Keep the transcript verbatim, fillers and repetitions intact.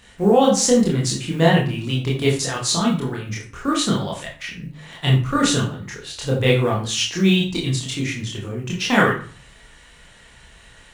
Broad sentiments of humanity lead to gifts outside the range of personal affection and personal interest, to the beggar on the street, to institutions devoted to charity.